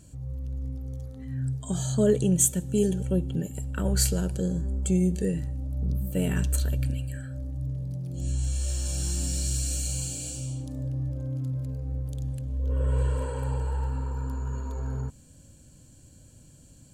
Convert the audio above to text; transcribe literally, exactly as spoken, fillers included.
Og hold en stabil rytme af afslappede, dybe vejrtrækninger.